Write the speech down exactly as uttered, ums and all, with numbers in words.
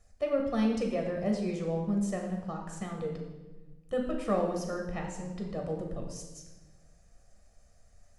They were playing together as usual when seven o'clock sounded. The patrol was heard passing to double the posts.